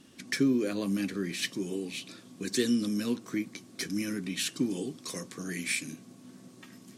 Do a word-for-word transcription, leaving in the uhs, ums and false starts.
two elementary schools within the Mill Creek Community School Corporation.